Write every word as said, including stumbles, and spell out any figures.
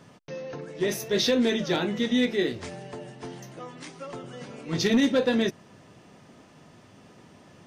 ये स्पेशल मेरी जान के लिए के मुझे नहीं पता मैं